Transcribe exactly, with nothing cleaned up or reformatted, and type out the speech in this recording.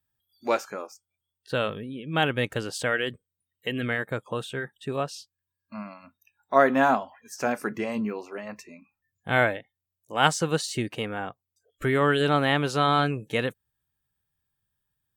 West Coast. So it might have been because it started in America closer to us. Mm. All right, now it's time for Daniel's ranting. All right. Last of Us two came out. Pre-ordered it on Amazon. Get it